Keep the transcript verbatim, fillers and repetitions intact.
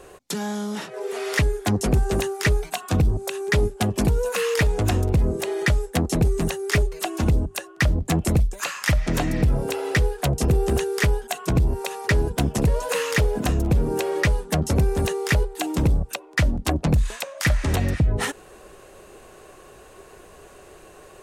down.